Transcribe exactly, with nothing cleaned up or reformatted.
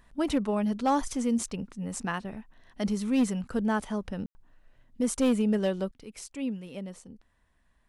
Winterbourne had lost his instinct in this matter, and his reason could not help him. Miss Daisy Miller looked extremely innocent.